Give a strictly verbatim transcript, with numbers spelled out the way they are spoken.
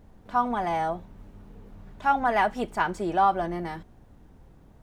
ท่องมาแล้วท่องมาแล้วผิดสามสี่รอบแล้วเนี่ยนะ